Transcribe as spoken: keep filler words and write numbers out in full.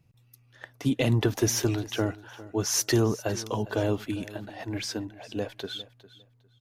The end of the cylinder was still as Ogilvy and Henderson had left it.